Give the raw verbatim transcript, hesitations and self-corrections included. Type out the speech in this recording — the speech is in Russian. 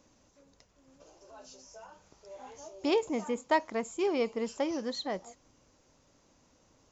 песня здесь так красиво я перестаю дышать